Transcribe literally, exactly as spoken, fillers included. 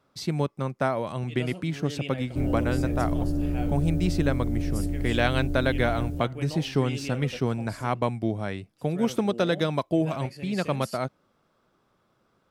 simot ng tao ang benepisyo sa pagiging banal na tao kung hindi sila magmisyon. Kailangan talaga ang pagdesisyon sa misyon na habang buhay. Kung gusto mo talagang makuha ang pinakamataas